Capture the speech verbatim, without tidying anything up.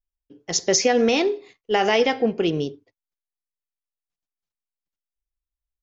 especialment la d'aire comprimit.